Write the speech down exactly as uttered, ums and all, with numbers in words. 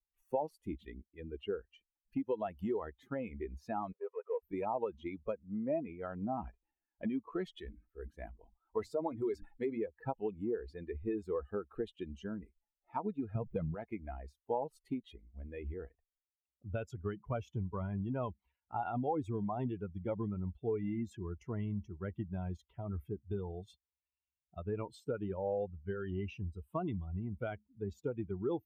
false teaching in the church. People like you are trained in sound biblical theology, but many are not. A new Christian, for example, or someone who is maybe a couple years into his or her Christian journey. How would you help them recognize false teaching when they hear it? That's a great question, Brian. You know, I'm always reminded of the government employees who are trained to recognize counterfeit bills. Uh, they don't study all the variations of funny money. In fact, they study the real